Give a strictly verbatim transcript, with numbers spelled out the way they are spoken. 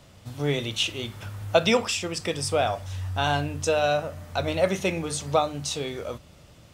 really cheap. Uh, the orchestra was good as well, and uh, I mean everything was run to a